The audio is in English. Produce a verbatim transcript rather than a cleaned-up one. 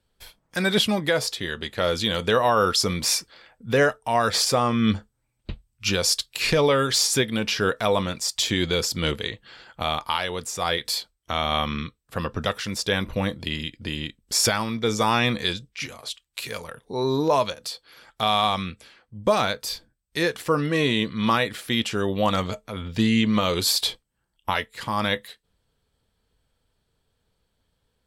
an additional guest here because, you know, there are some, there are some just killer signature elements to this movie. Uh, I would cite, um, from a production standpoint, the, the sound design is just killer. Love it. Um, but it, for me, might feature one of the most iconic